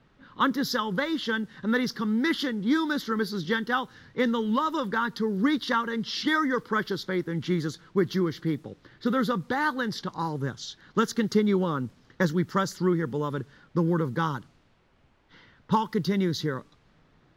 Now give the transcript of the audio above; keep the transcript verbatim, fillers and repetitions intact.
unto salvation, and that He's commissioned you, Mister and Missus Gentile, in the love of God to reach out and share your precious faith in Jesus with Jewish people. So there's a balance to all this. Let's continue on as we press through here, beloved, the Word of God. Paul continues here.